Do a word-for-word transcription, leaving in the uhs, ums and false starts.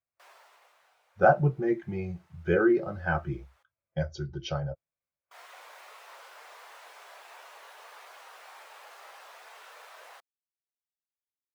"That would make me very unhappy," answered the Chinaman.